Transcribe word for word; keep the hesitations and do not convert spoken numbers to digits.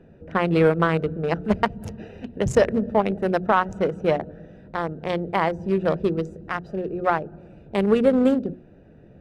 kindly reminded me of that at a certain point in the process here. Um, and as usual, he was absolutely right. And we didn't need to